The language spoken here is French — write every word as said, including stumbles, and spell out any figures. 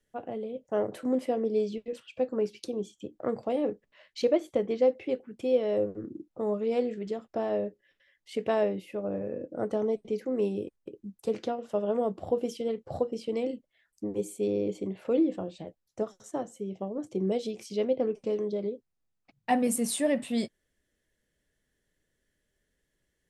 Ah, allez, enfin, tout le monde fermait les yeux. Enfin, je sais pas comment expliquer, mais c'était incroyable. Je sais pas si tu as déjà pu écouter euh, en réel, je veux dire, pas, euh, je sais pas, euh, sur euh, Internet et tout, mais quelqu'un, enfin vraiment un professionnel professionnel, mais c'est c'est une folie. Enfin, j'adore ça. C'est, enfin, vraiment, c'était magique. Si jamais tu as l'occasion d'y aller. Ah, mais c'est sûr. Et puis,